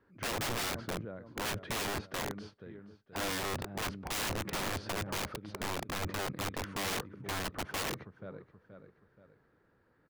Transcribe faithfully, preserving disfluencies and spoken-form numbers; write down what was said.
Joshua Jackson left the United States and was part of the Kansas City Prophets in nineteen eighty-four during prophetic.